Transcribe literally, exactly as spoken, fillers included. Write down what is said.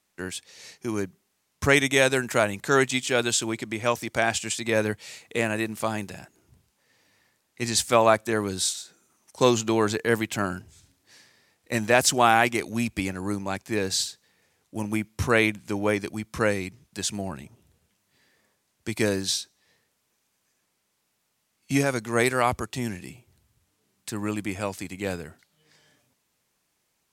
who would pray together and try to encourage each other so we could be healthy pastors together, and I didn't find that. It just felt like there was closed doors at every turn. And that's why I get weepy in a room like this when we prayed the way that we prayed this morning. Because you have a greater opportunity to really be healthy together.